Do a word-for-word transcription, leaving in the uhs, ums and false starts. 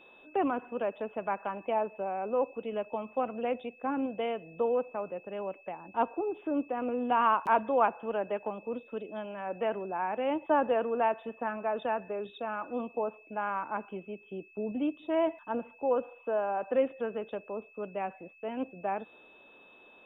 Pe măsură ce se vacantează locurile conform legii, cam de două sau de trei ori pe an. Acum suntem la a doua tură de concursuri în derulare. S-a derulat și s-a angajat deja un post la achiziții publice. Am scos treisprezece posturi de asistent, dar